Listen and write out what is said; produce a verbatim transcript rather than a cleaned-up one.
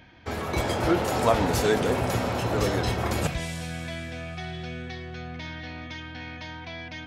Good. Loving the food, dude. Really good.